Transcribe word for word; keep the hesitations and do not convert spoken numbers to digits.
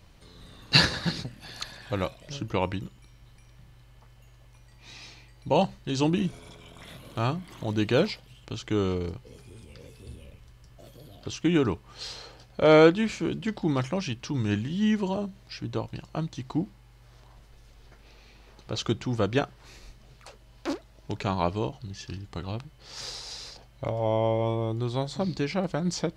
Voilà, c'est plus rapide. Bon, les zombies. Hein, on dégage, parce que... Parce que YOLO. Euh, du, du coup, maintenant j'ai tous mes livres. Je vais dormir un petit coup. Parce que tout va bien. Aucun ravort, mais c'est pas grave. Euh, nous en sommes déjà à vingt-sept